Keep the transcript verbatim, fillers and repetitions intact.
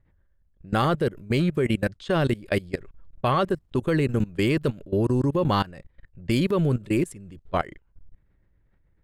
நாதர் மெய்வழி நற்சாலை ஐயர் பாதத் துகளெனும் வேதம் ஓருருவமான தெய்வமொன்றே சிந்திப்பாள்.